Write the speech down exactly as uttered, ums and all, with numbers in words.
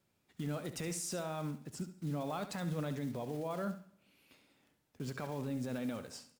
You know, it tastes, um, it's, you know, a lot of times when I drink bubble water, there's a couple of things that I notice.